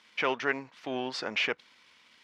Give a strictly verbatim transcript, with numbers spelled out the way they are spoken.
children, fools, and ships